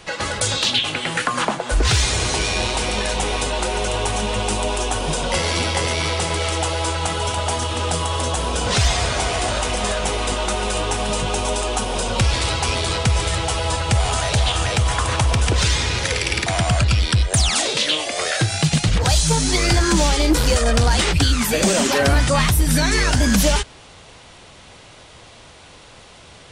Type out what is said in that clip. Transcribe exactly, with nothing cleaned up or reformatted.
Feeling like pizza. Got my glasses on out the door.